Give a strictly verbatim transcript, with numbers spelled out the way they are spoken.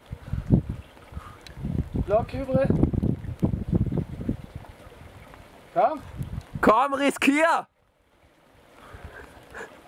Blockhübre. Komm! Komm, riskier!